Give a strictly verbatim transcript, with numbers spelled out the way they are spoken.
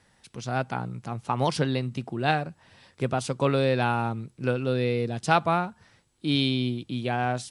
pues ahora tan, tan famoso el lenticular, que pasó con lo de la, lo, lo de la chapa y, y ya